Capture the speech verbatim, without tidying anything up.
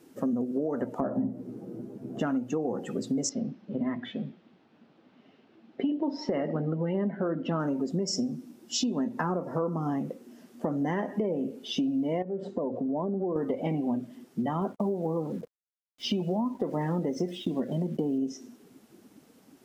from the War Department. Johnny George was missing in action. People said when Luann heard Johnny was missing, she went out of her mind. From that day, she never spoke one word to anyone, not a word. She walked around as if she were in a daze.